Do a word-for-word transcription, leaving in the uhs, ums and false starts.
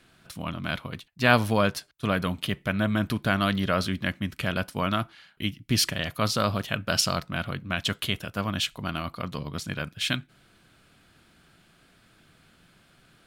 volna, mert hogy gyáva volt, tulajdonképpen nem ment utána annyira az ügynek, mint kellett volna. Így piszkálják azzal, hogy hát beszart, mert hogy már csak két hete van, és akkor már nem akar dolgozni rendesen.